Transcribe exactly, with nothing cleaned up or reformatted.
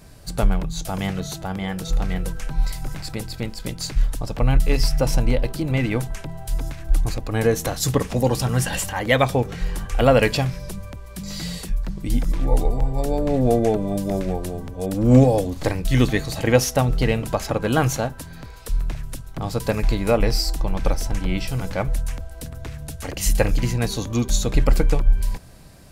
Spameando, spameando, spameando, spameando. Bien, bien, bien. Vamos a poner esta sandía aquí en medio. Vamos a poner esta súper poderosa, no, esta está allá abajo a la derecha. Y wow, wow, wow, wow, wow, wow, wow, wow, wow, wow. Tranquilos, viejos, arriba se están queriendo pasar de lanza. Vamos a tener que ayudarles con otra Sandiation acá para que se tranquilicen esos dudes. Ok, perfecto.